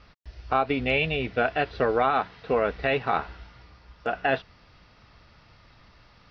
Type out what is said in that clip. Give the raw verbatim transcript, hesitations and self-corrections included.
Avineni ve'etzara Torateha ve'esh